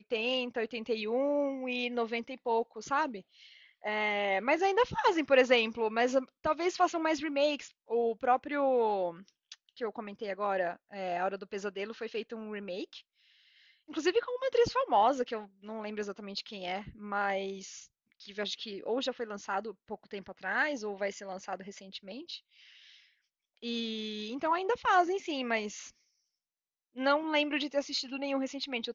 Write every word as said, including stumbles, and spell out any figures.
oitenta, oitenta e um e noventa e pouco, sabe? É, mas ainda fazem, por exemplo, mas talvez façam mais remakes. O próprio que eu comentei agora, é, A Hora do Pesadelo, foi feito um remake. Inclusive com uma atriz famosa, que eu não lembro exatamente quem é, mas que acho que ou já foi lançado pouco tempo atrás, ou vai ser lançado recentemente. E então ainda fazem, sim, mas não lembro de ter assistido nenhum recentemente. Eu